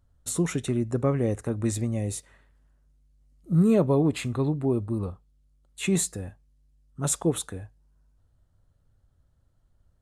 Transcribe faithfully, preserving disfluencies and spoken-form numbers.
Слушатель добавляет, как бы извиняясь: небо очень голубое было, чистое, московское.